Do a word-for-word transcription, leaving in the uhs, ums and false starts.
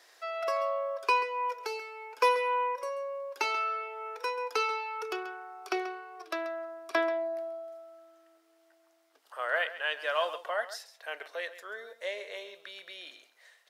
Alright, now I've got all the parts. Time to play it through A A B B.